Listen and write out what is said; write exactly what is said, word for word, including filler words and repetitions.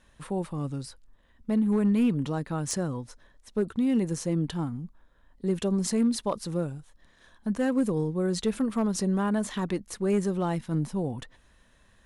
forefathers, men who were named like ourselves, spoke nearly the same tongue, lived on the same spots of earth, and therewithal were as different from us in manners, habits, ways of life, and thought,